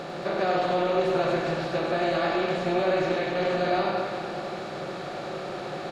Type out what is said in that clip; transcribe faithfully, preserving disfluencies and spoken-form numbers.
इस तरह से चलता है। यहाँ एक सिंगल